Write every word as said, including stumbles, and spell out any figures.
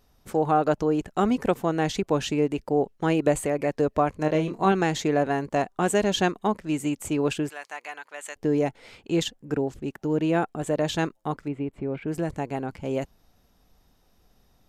Hallgatóit, a mikrofonnál Sipos Ildikó, mai beszélgető partnereim Almási Levente, az er es em akvizíciós üzletágának vezetője, és Gróf Viktória, az er es em akvizíciós üzletágának helyettese.